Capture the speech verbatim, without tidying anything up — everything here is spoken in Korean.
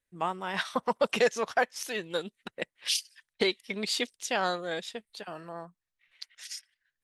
많아요. 계속 할 수 있는데. 베이킹 쉽지 않아요. 쉽지 않아.